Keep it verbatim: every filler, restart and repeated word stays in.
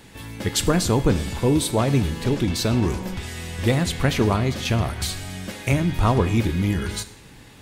express open and closed sliding and tilting sunroof, gas pressurized shocks, and power heated mirrors.